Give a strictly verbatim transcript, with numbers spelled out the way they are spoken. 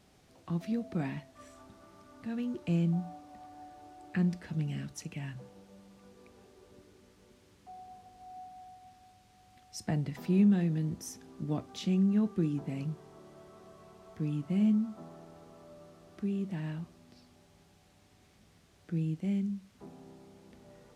of your breath going in and coming out again. Spend a few moments watching your breathing. Breathe in, breathe out, breathe in,